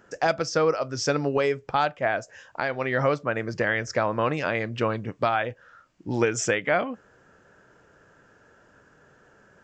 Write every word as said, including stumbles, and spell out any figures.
episode of the Cinema Wave podcast. I am one of your hosts. My name is Darian Scalamoni. I am joined by Liz Seiko.